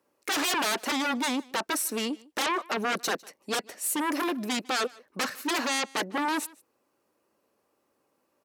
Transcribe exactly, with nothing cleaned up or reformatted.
तः नाथयोगी तपस्वी तम् अवोचत् यत् सिंहलद्वीपे बह्व्यः पद्मिनीः